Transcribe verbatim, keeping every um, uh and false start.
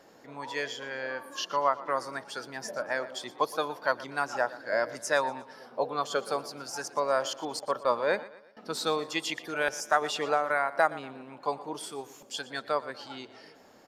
Młodzieży w szkołach prowadzonych przez miasto Ełk, czyli w podstawówkach, w gimnazjach, w liceum ogólnokształcącym w zespole szkół sportowych. To są dzieci, które stały się laureatami konkursów przedmiotowych i